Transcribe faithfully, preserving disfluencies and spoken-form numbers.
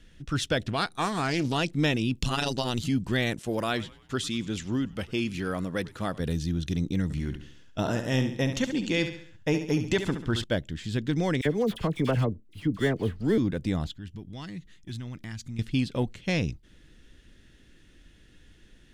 perspective. I, I, like many, piled on Hugh Grant for what I perceived as rude behavior on the red carpet as he was getting interviewed. Uh, and, and Tiffany gave a, a different perspective. She said, good morning. Everyone's talking about how Hugh Grant was rude at the Oscars, but why is no one asking if he's okay?